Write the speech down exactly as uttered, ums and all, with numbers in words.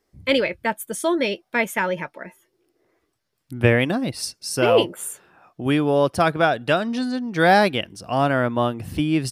Anyway, that's The Soulmate by Sally Hepworth. Very nice. So Thanks. We will talk about Dungeons and Dragons, Honor Among Thieves